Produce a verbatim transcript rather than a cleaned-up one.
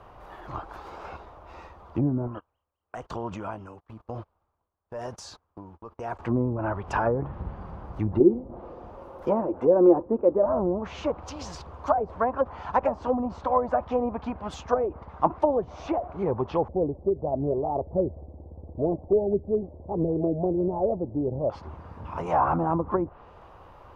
Look, you remember I told you I know people, feds, who looked after me when I retired? You did? Yeah, I did. I mean, I think I did. I don't know. Shit, Jesus Christ, Franklin. I got so many stories, I can't even keep them straight. I'm full of shit. Yeah, but you're full of shit got me a lot of paper. One store with you, I made more money than I ever did hustling. Oh, yeah, I mean, I'm a great